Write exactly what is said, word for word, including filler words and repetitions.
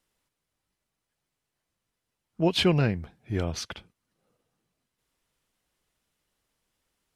“What's your name?” he asked.